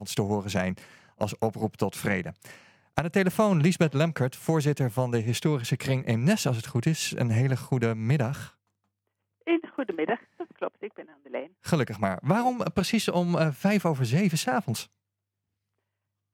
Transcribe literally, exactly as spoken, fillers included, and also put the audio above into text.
te horen zijn als oproep tot vrede. Aan de telefoon Liesbeth Lemkert, voorzitter van de historische kring Eemnes, als het goed is. Een hele goede middag. Een goede middag, dat klopt. Ik ben aan de lijn. Gelukkig maar. Waarom precies om uh, vijf over zeven 's avonds?